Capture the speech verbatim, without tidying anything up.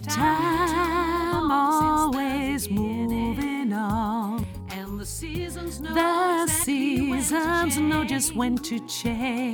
Time always moving on, and the seasons know, the seasons know just when to change.